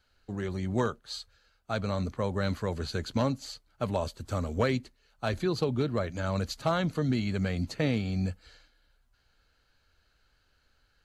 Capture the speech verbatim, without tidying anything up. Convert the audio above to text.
really works. I've been on the program for over six months. I've lost a ton of weight. I feel so good right now, and it's time for me to maintain